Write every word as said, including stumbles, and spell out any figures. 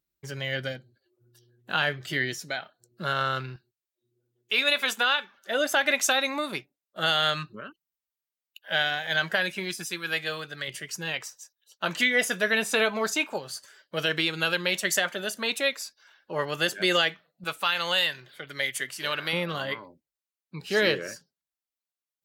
in there that I'm curious about. Um, even if it's not, it looks like an exciting movie. Um, yeah. uh, and I'm kind of curious to see where they go with The Matrix next. I'm curious if they're going to set up more sequels. Will there be another Matrix after this Matrix? Or will this yes. be like the final end for The Matrix? You know what I mean? Like, I'm curious.